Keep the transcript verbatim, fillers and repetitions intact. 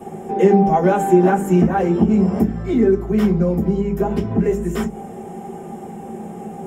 Emperor Selassie I King, Hail Queen Omega, bless the